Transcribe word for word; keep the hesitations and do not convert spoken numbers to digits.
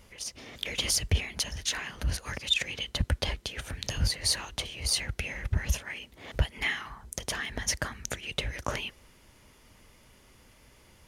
Your disappearance of the child was orchestrated to protect you from those who sought to usurp your birthright, but now the time has come for you to reclaim